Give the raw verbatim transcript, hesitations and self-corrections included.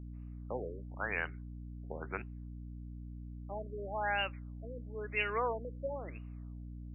Hello, I am Pleasant. And we have Andrew the Aurora McCoy.